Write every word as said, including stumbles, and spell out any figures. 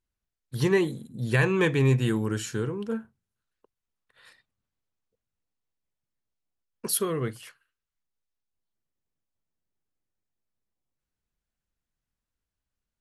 Yine yenme beni diye uğraşıyorum da. Sor bakayım.